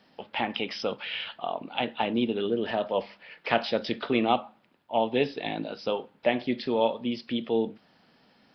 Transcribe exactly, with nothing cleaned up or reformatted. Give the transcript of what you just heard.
of pancakes. So um, I, I needed a little help of Katja to clean up all this, and uh, so thank you to all these people